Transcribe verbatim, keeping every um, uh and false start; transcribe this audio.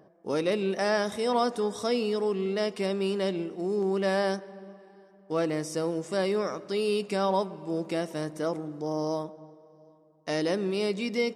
وللآخرة خير لك من الأولى ولسوف يعطيك ربك فترضى ألم يجدك